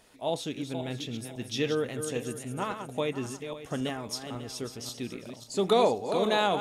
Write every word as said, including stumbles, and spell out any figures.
also even mentions the jitter and says it's not quite as pronounced on the Surface Studio. So go, go now.